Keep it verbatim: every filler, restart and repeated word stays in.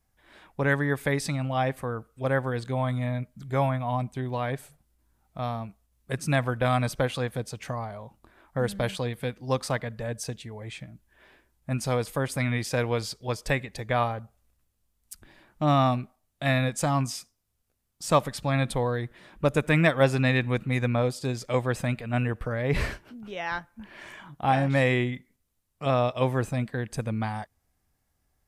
whatever you're facing in life or whatever is going in, going on through life, um, it's never done, especially if it's a trial or especially mm-hmm. if it looks like a dead situation. And so his first thing that he said was, was take it to God. Um, and it sounds self-explanatory, but the thing that resonated with me the most is overthink and underpray. Yeah. I am a uh, overthinker to the max.